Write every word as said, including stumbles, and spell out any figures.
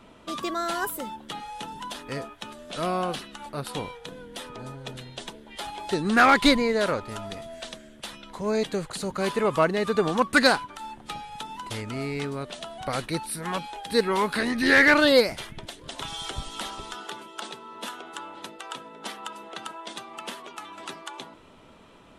行ってまーす。え、あー、あ、そう。ってんなわけねえだろ、てめえ。声と服装変えてればバレないとでも思ったか。てめえはバケツ持って廊下に出やがれ。